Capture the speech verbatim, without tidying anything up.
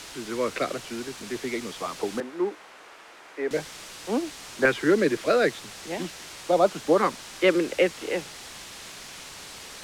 Det var klart og tydeligt, men det fik jeg ikke noget svar på. Men nu, Emma, mm. lad os høre Mette Frederiksen. Ja. Hvad var det, du spurgte om? Jamen, at... at